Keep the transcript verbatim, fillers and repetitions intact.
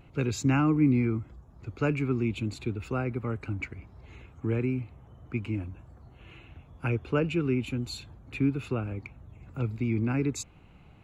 Let us now renew the Pledge of Allegiance to the flag of our country. Ready, begin. I pledge allegiance to the flag of the United States